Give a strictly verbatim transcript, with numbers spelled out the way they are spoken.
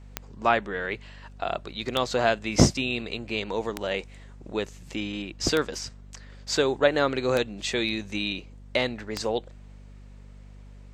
library, uh, but you can also have the Steam in-game overlay with the service. So right now I'm going to go ahead and show you the end result.